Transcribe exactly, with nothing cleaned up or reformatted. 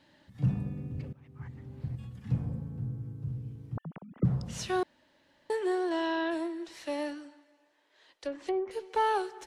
Through the land fell. Don't think about